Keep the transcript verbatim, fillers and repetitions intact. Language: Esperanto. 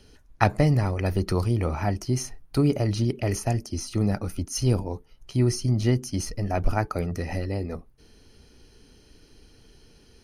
Apenaŭ la veturilo haltis, tuj el ĝi elsaltis juna oficiro, kiu sin ĵetis en la brakojn de Heleno.